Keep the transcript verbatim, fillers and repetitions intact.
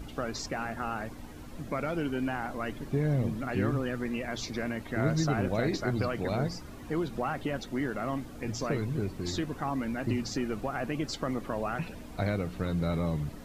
It's probably sky high. But other than that, like, Damn, I dude. don't really have any estrogenic uh, side effects. White? I it feel like black? it was it was black. Yeah, it's weird. I don't. It's, it's like so super common that dude see the black. I think it's from the prolactin. I had a friend that um.